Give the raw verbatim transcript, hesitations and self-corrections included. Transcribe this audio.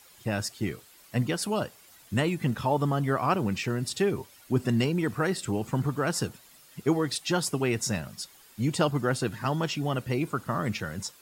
CastQ. And guess what? Now you can call them on your auto insurance too with the Name Your Price tool from Progressive. It works just the way it sounds. You tell Progressive how much you want to pay for car insurance,